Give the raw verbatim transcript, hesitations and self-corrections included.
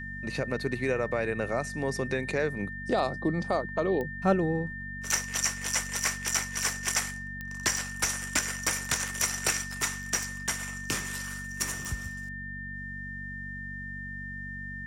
Und ich habe natürlich wieder dabei den Rasmus und den Kelvin. Ja, guten Tag, hallo. Hallo.